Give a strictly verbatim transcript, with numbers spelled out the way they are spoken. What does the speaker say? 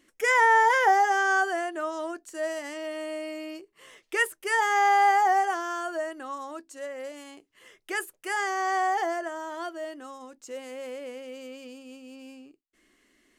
queda de noche, que es queda de noche, que es queda de noche.